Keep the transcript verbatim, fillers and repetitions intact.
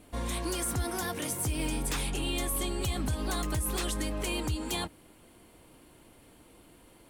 Не смогла простить, если не была послушной ты меня.